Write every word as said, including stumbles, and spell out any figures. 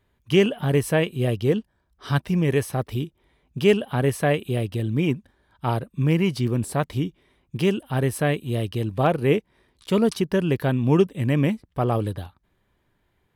ᱜᱮᱞᱟᱨᱮᱥᱟᱭ ᱮᱭᱟᱭᱜᱮᱞ ᱦᱟᱹᱛᱤ ᱢᱮᱨᱮ ᱥᱟᱛᱷᱤ ᱜᱮᱞᱟᱨᱮᱥᱟᱭ ᱮᱭᱟᱭᱜᱮᱞ ᱢᱤᱛ ᱟᱨ ᱢᱮᱨᱮ ᱡᱤᱵᱚᱱ ᱥᱟᱛᱷᱤ ᱜᱮᱞᱟᱨᱮᱥᱟᱭ ᱮᱭᱟᱭᱜᱮᱞ ᱵᱟᱨ ᱨᱮ ᱪᱚᱞᱚᱛ ᱪᱤᱛᱟᱹᱨ ᱞᱮᱠᱟᱱ ᱢᱩᱲᱩᱫ ᱮᱱᱮᱢ ᱮ ᱯᱟᱞᱟᱣ ᱞᱮᱫᱟ ᱾